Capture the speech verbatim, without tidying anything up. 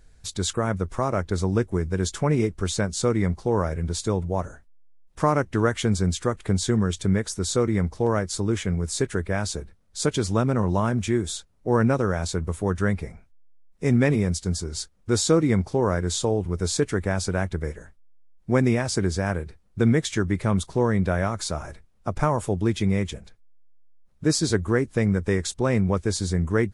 describe the product as a liquid that is twenty-eight percent sodium chloride in distilled water. Product directions instruct consumers to mix the sodium chloride solution with citric acid, such as lemon or lime juice, or another acid before drinking. In many instances, the sodium chloride is sold with a citric acid activator. When the acid is added, the mixture becomes chlorine dioxide, a powerful bleaching agent. This is a great thing that they explain what this is in great